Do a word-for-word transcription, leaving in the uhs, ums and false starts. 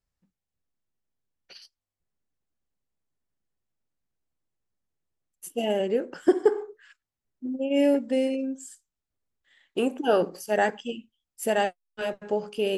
Sério? Meu Deus. Então, será que será que não é porque